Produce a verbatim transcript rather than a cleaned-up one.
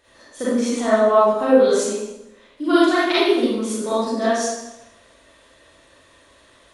said Missus Hannawald querulously. "You won't like anything Missus Bolton does."